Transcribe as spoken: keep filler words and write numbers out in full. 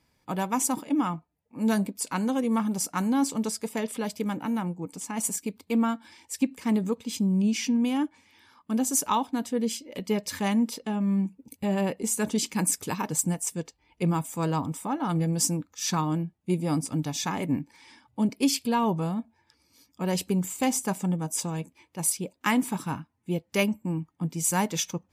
oder was auch immer. Und dann gibt's andere, die machen das anders und das gefällt vielleicht jemand anderem gut. Das heißt, es gibt immer, es gibt keine wirklichen Nischen mehr. Und das ist auch natürlich der Trend, ähm, äh, ist natürlich ganz klar, das Netz wird immer voller und voller und wir müssen schauen, wie wir uns unterscheiden. Und ich glaube, oder ich bin fest davon überzeugt, dass je einfacher wir denken und die Seite strukturieren,